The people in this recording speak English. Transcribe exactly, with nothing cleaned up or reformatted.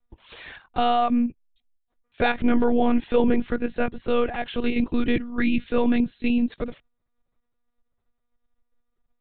Um, fact number one, filming for this episode actually included re-filming scenes for the